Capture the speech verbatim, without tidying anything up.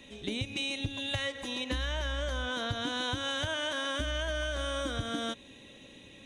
لملتنا